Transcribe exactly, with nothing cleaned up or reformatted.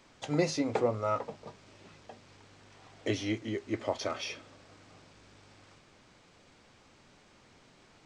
What's missing from that is your, your, your potash.